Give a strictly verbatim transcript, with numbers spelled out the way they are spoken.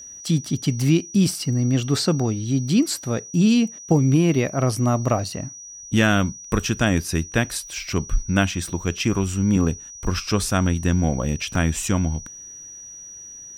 эти две истины между собой, единство і по мірі разнообразия. Я прочитаю цей текст, щоб наші слухачі розуміли, про що саме йде мова. Я читаю з сьомого.